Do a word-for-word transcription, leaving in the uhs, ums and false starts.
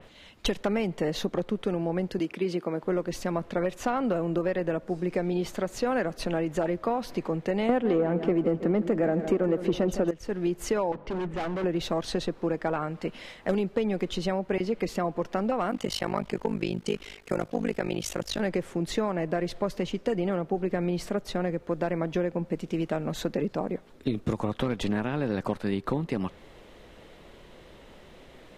Certamente, soprattutto in un momento di crisi come quello che stiamo attraversando, è un dovere della pubblica amministrazione razionalizzare i costi, contenerli e anche evidentemente garantire un'efficienza del servizio ottimizzando le risorse seppure calanti. È un impegno che ci siamo presi e che stiamo portando avanti, e siamo anche convinti che una pubblica amministrazione che funziona e dà risposte ai cittadini è una pubblica amministrazione che può dare maggiore competitività al nostro territorio. Il procuratore generale della Corte dei Conti ha